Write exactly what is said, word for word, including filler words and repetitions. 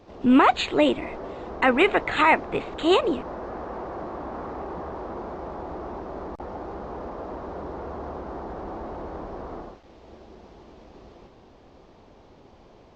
Much later, a river carved this canyon.